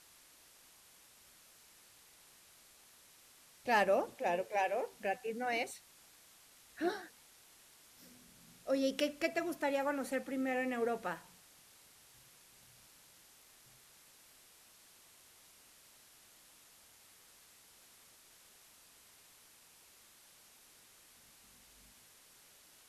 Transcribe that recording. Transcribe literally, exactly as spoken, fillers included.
Claro, claro, claro. Gratis no es. ¡Ah! Oye, ¿y qué, qué te gustaría conocer primero en Europa?